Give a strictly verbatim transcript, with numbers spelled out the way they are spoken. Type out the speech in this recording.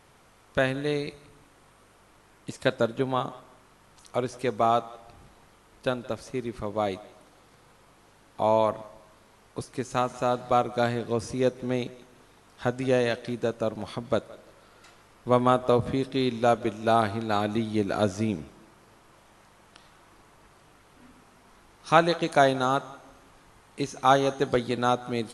पहले इसका तर्जुमा और इसके बाद चंद तफसीरी फ़वाइद और उसके साथ साथ बारगाह गौसियत में हदिया अक़ीदत और मोहब्बत वमा तौफ़ीक़ी इल्ला बिल्लाहिल अलिय्यिल अज़ीम। खालिक़ कायनात इस आयत बय्यनात में